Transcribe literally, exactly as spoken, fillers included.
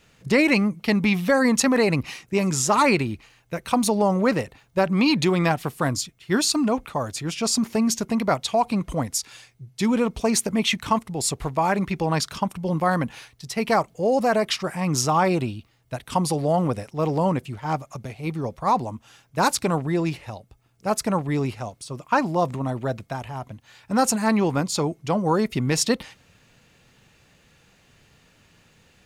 Dating can be very intimidating. The anxiety that comes along with it, that me doing that for friends. Here's some note cards. Here's just some things to think about, talking points. Do it at a place that makes you comfortable. So providing people a nice, comfortable environment to take out all that extra anxiety that comes along with it, let alone if you have a behavioral problem, that's going to really help. That's going to really help. So I loved when I read that that happened. And that's an annual event, so don't worry if you missed it.